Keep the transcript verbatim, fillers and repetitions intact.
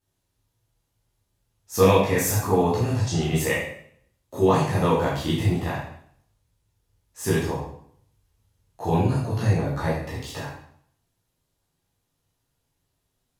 その傑作を大人たちに見せ、怖いかどうか聞いてみた。すると、こんな答えが返ってきた。